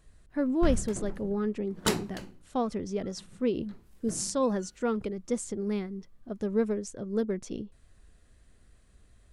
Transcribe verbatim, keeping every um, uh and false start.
Her voice was like a wandering thing that falters yet is free, whose soul has drunk in a distant land of the rivers of liberty.